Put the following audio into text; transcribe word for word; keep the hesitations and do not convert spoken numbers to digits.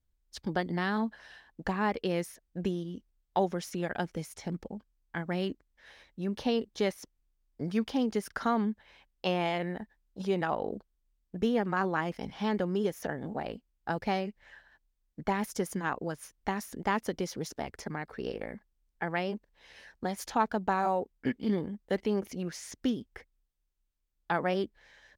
But now God is the overseer of this temple. All right. You can't just, you can't just come and, you know, be in my life and handle me a certain way. Okay. That's just not what's, that's, that's a disrespect to my Creator. All right. Let's talk about the things you speak. All right.